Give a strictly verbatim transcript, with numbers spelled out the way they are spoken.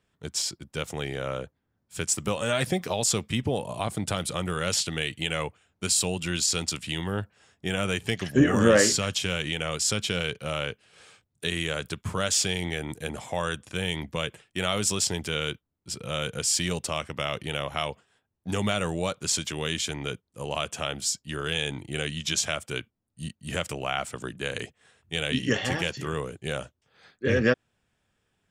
it's it definitely uh, fits the bill. And I think also people oftentimes underestimate, you know, the soldier's sense of humor. You know, they think of war right. as such a, you know, such a, uh, a uh, depressing and, and hard thing. But, you know, I was listening to uh, a SEAL talk about, you know, how no matter what the situation that a lot of times you're in, you know, you just have to, you, you have to laugh every day, you know, you, you to get to. through it. Yeah. yeah.